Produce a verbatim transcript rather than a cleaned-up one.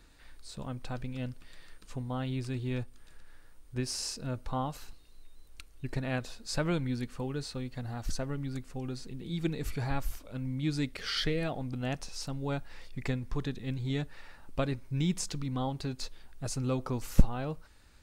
So I'm typing in for my user here this uh, path. You can add several music folders, so you can have several music folders, and even if you have a music share on the net somewhere, you can put it in here, but it needs to be mounted as a local file.